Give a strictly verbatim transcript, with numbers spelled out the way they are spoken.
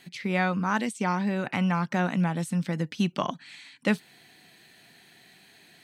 trio Modest Yahoo and Nahko and Medicine for the People. The